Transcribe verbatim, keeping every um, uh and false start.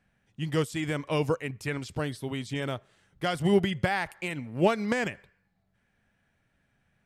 You can go see them over in Denham Springs, Louisiana. Guys, we will be back in one minute.